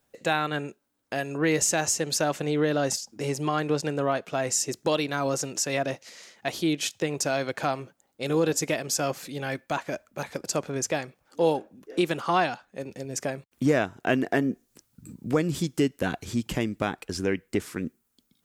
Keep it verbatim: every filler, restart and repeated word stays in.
down and, and reassess himself, and he realised his mind wasn't in the right place. His body now wasn't, so he had a, a huge thing to overcome in order to get himself, you know, back at back at the top of his game, or even higher in, in this game. Yeah, and, and when he did that, he came back as a very different